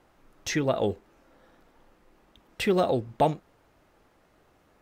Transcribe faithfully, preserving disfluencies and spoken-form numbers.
two little, two little bump